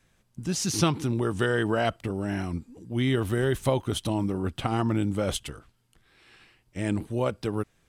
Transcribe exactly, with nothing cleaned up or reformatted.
This is something we're very wrapped around. We are very focused on the retirement investor and what the re-